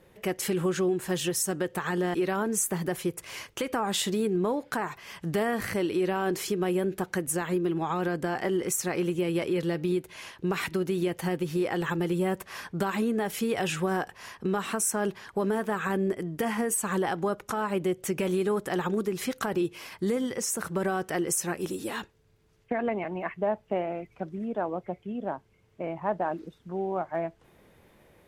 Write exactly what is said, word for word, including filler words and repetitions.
في الهجوم فجر السبت على إيران استهدفت ثلاثة وعشرين موقع داخل إيران، فيما ينتقد زعيم المعارضة الإسرائيلية يائير لبيد محدودية هذه العمليات. ضعينا في أجواء ما حصل، وماذا عن دهس على أبواب قاعدة جاليلوت العمود الفقري للاستخبارات الإسرائيلية؟ فعلا يعني أحداث كبيرة وكثيرة هذا الأسبوع